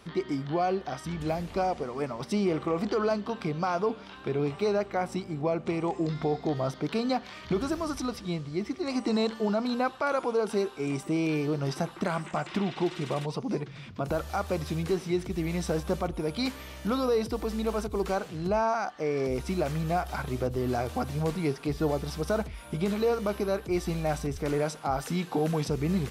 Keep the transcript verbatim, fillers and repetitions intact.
igual así blanca, pero bueno, sí, el clorofito blanco quemado, pero que queda casi igual pero un poco más pequeña. Lo que hacemos es lo siguiente, y es que tiene que tener una mina para poder hacer este, bueno, esta trampa truco que vamos a poder matar a personitas si es que te vienes a esta parte de aquí. Luego de esto, pues mira, vas a colocar la, eh, sí, la mina arriba de la cuatrimoto, y es que esto va a traspasar y que en realidad va a quedar es en las escaleras así como estás viendo,